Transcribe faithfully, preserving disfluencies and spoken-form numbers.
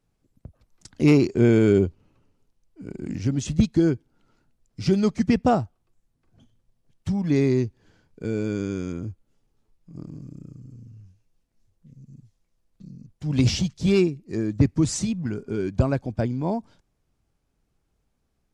Et euh, je me suis dit que je n'occupais pas tous les euh, euh, tous les chiquiers euh, des possibles euh, dans l'accompagnement.